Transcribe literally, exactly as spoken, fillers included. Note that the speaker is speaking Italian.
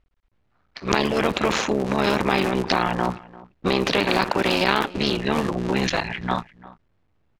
ma il loro profumo è ormai lontano, mentre la Corea vive un lungo inverno.